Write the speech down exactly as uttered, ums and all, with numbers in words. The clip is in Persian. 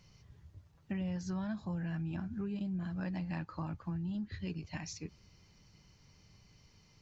رضوان خرمیان: روی این موارد اگر کار کنیم خیلی تاثیر